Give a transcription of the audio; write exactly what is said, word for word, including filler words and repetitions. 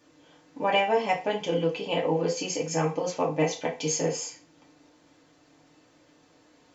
Whatever happened to looking at overseas examples for best practices?